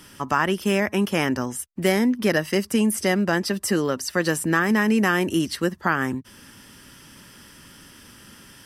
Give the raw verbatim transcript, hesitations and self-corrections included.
body care, and candles. Then get a fifteen-stem bunch of tulips for just nine ninety-nine each with Prime.